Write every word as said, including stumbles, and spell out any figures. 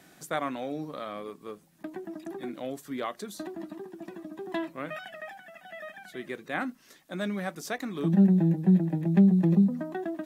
Is that on all uh, the in all three octaves, right? So you get it down, and then we have the second loop.